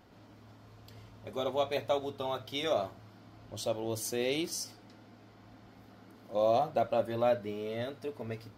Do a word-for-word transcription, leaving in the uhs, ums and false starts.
Agora eu vou apertar o botão aqui, ó. Mostrar pra vocês. Ó, dá pra ver lá dentro como é que